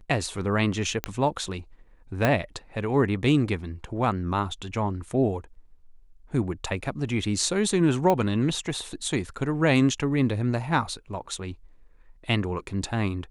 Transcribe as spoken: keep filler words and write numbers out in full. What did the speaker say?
As for the rangership of Locksley, that had already been given to one Master John Ford, who would take up the duties so soon as Robin and Mistress Fitzooth could arrange to render him the house at Locksley, and all it contained,